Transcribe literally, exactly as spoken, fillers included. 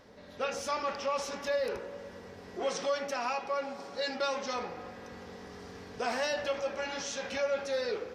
that some atrocity was going to happen in Belgium. The head of the British security